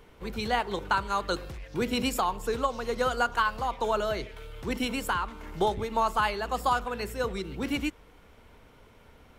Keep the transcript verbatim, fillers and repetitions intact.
วิธีแรกหลบตามเงาตึกวิธีที่สองซื้อร่มมาเยอะๆแล้วกางรอบตัวเลยวิธีที่สามโบกวินมอไซค์แล้วก็ซ่อนเข้าไปในเสื้อวินวิธีที่